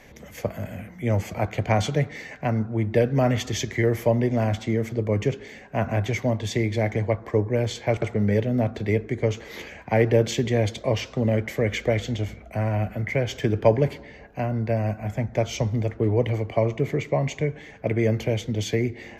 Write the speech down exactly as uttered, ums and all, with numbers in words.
you know, at capacity, and we did manage to secure funding last year for the budget. And I just want to see exactly what progress has been made on that to date, because I did suggest us going out for expressions of uh, interest to the public, and uh, I think that's something that we would have a positive response to. It'd be interesting to see.